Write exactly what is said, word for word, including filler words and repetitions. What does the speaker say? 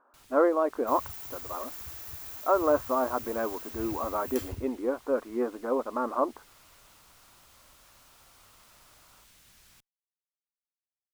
Very likely not, said the Baron. Unless I had been able to do as I did in India thirty years ago at a manhunt.